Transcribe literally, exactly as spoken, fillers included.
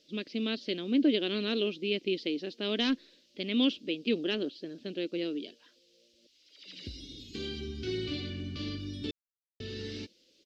Las máximas en aumento llegarán a los dieciséis. Hasta ahora tenemos veintiún grados en el centro de Collado Villalba.